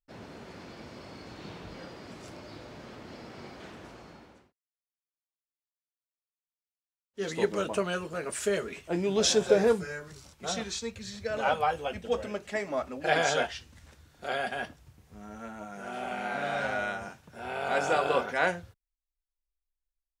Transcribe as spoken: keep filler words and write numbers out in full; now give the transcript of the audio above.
Yeah, but you better tell me I look like a fairy. And you listen to him. You see the sneakers he's got on? I like he the bought them at Kmart in the women's section. Uh, uh, uh, How's that look, huh?